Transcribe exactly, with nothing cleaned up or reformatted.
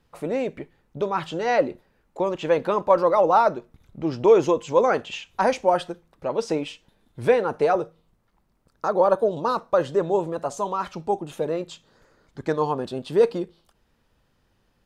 Felipe, do Martinelli, quando estiver em campo, pode jogar ao lado dos dois outros volantes? A resposta para vocês vem na tela. Agora com mapas de movimentação, uma arte um pouco diferente do que normalmente a gente vê aqui.